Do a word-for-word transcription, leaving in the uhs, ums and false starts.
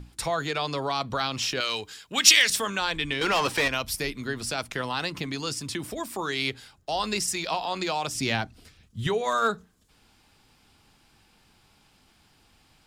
Target on the Rob Brown Show, which airs from nine to noon on the Fan Upstate in Greenville, South Carolina, and can be listened to for free on the C- on the Odyssey app. Your